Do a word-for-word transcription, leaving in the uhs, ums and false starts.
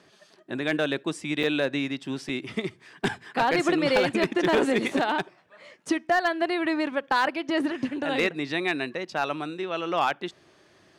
ఎందుకంటే వాళ్ళు ఎక్కువ సీరియల్ అది ఇది చూసి. కాదు ఇప్పుడు మీరు ఏం చెప్తున్నారు తెలుసా, చుట్టాలందరినీ ఇప్పుడు మీరు టార్గెట్ చేసినట్టు లేదు. నిజంగా అంటే చాలా మంది వాళ్ళలో ఆర్టిస్ట్